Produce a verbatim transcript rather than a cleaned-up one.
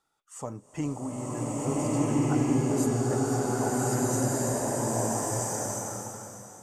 Von Pinguinen wird sie in angemessenen Plätzen aufgesetzt.